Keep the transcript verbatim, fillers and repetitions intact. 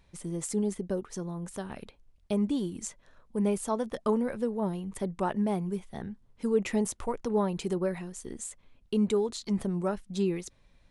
as soon as the boat was alongside, and these, when they saw that the owner of the wines had brought men with them, who would transport the wine to the warehouses, indulged in some rough jeers.